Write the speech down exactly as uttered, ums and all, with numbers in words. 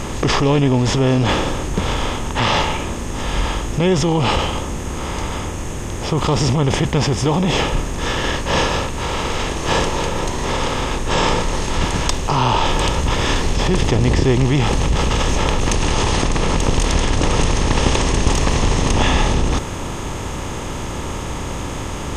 Beschleunigungswellen. Ne, so, so krass ist meine Fitness jetzt doch nicht. Ah, das hilft ja nichts irgendwie.